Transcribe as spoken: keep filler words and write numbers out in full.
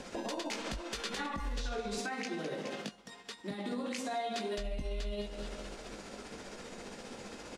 Oh, now I'm going to show you stanky leg. Now do the stanky leg.